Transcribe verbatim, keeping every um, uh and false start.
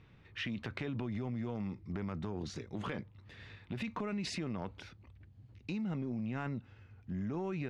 שיתקל בו יום יום במדור זה. ובכן, לפי כל הניסיונות, אם המעוניין לא